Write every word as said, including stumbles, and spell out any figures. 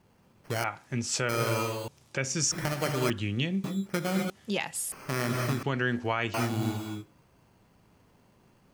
Yeah, and so this is kind of like a reunion for them? Yes. And I'm wondering why he